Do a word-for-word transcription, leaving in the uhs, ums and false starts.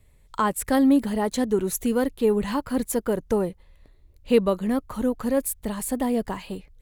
आजकाल मी घराच्या दुरुस्तीवर केवढा खर्च करतोय हे बघणं खरोखरच त्रासदायक आहे.